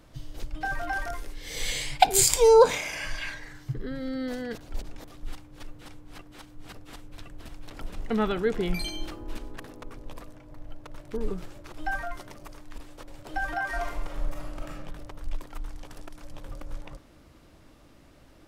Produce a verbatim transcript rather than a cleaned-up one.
Mm. Another rupee. Ooh.